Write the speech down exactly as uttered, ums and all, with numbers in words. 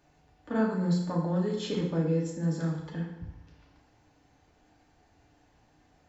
Прогноз погоды Череповец на завтра.